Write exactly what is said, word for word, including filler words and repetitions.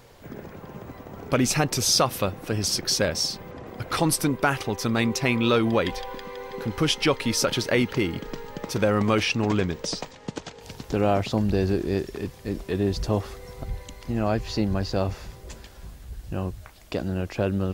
But he's had to suffer for his success. A constant battle to maintain low weight can push jockeys such as A P to their emotional limits. There are some days it, it, it, it is tough. You know, I've seen myself, you know, getting in a treadmill